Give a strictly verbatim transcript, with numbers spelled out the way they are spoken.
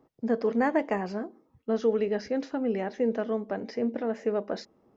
De tornada a casa, les obligacions familiars interrompen sempre la seva passió.